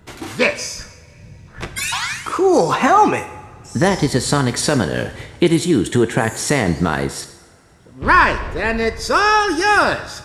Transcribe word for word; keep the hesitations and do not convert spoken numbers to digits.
This! Cool helmet! That is a sonic summoner. It is used to attract sand mice. Right, and it's all yours!